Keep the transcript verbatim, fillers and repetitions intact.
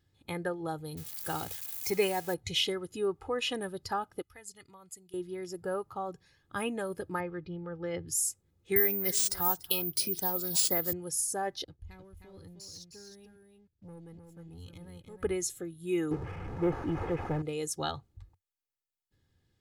and a loving God. Today I'd like to share with you a portion of a talk that President Monson gave years ago called, I Know That My Redeemer Lives. Hearing this talk in two thousand seven was such a powerful and stirring moment for me, and I hope it is for you this Easter Sunday as well.